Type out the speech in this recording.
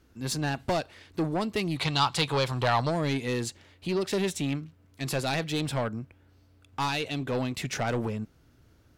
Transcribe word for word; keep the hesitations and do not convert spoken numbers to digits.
this and that. But the one thing you cannot take away from Daryl Morey is he looks at his team and says, I have James Harden. I am going to try to win